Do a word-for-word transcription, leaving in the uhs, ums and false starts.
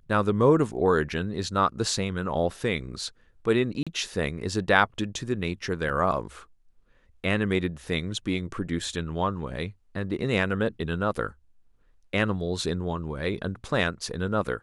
Now the mode of origin is not the same in all things, but in each thing is adapted to the nature thereof, animated things being produced in one way, and inanimate in another, animals in one way, and plants in another.